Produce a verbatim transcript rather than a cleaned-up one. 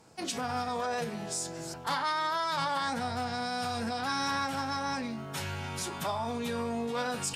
Change my ways. I, so all your words